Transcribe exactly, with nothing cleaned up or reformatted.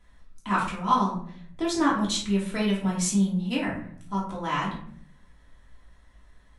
After all, there's not much to be afraid of my seeing here, thought the lad.